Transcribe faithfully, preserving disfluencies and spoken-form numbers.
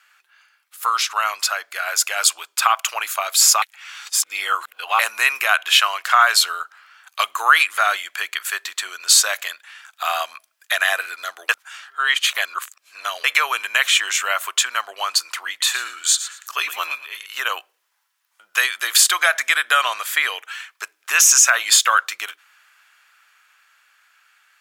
first round type guys, guys with top twenty-five size the air, and then got DeShone Kizer, a great value pick at fifty-two in the second, um, and added a number one. No, they go into next year's draft with two number ones and three twos. Cleveland, you know, they they've still got to get it done on the field, but this is how you start to get it.